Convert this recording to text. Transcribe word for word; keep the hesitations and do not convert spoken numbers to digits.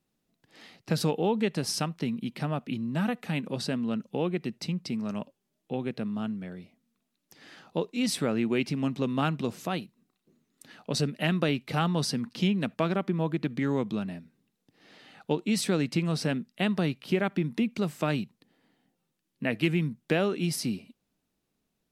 Taso ogeta something I come up I narakain osemlon ogeta tingtinglan ogeta manmeri. O Israel I waiting mon pla man blo fight. Osem emba I kam osem king na pagrapim ogeta birwa blanem. O Israel I ting osem emba I kirapim big pla fight. Na give him bel isi.